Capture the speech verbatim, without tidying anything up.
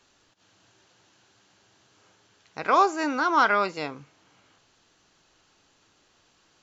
розы на морозе